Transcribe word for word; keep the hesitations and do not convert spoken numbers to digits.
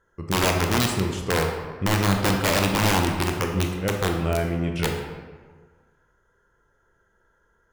Тут недавно выяснил, что нужен только оригинальный переходник Apple на мини-джек.